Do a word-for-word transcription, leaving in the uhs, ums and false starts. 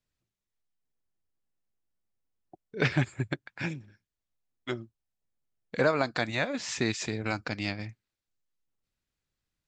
No. ¿Era Blancanieves? Sí, sí, Blancanieves.